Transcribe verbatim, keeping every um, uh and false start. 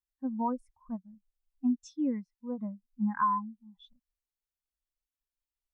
Her voice quivered, and tears glittered in her eyelashes.